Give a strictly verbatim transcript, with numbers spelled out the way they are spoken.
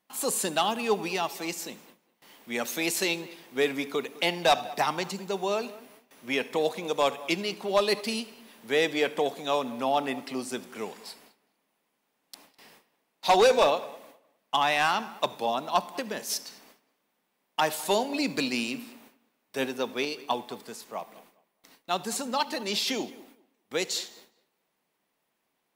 That's the scenario we are facing. We are facing where we could end up damaging the world. We are talking about inequality, where we are talking about non-inclusive growth. However, I am a born optimist. I firmly believe there is a way out of this problem. Now, this is not an issue which